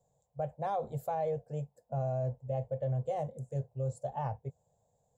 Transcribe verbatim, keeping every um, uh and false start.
But now if I click uh, the back button again, it will close the app.